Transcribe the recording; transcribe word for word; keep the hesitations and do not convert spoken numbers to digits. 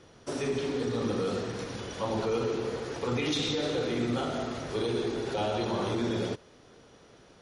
എന്നുള്ളത് നമുക്ക് പ്രതീക്ഷിക്കാൻ കഴിയുന്ന ഒരു കാര്യമായിരുന്നില്ല.